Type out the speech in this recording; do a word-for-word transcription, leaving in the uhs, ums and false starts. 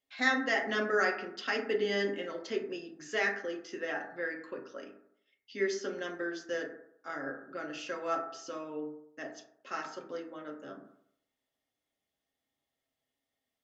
have that number, I can type it in and it'll take me exactly to that very quickly. Here's some numbers that are going to show up, so that's possibly one of them.